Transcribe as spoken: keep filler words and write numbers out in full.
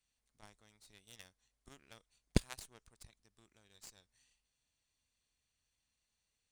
by going to, you know, bootload, password protect the bootloader. So